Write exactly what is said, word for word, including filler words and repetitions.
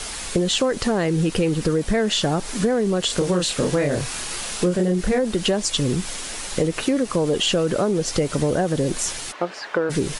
In a short time he came to the repair shop, very much the worse for wear, with an impaired digestion and a cuticle that showed unmistakable evidence of scurvy.